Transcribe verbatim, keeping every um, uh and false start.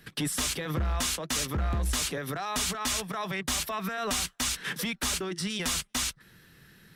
Que só quebral, só quebral, só quebral, vral, vral, vem pra favela, fica doidinha.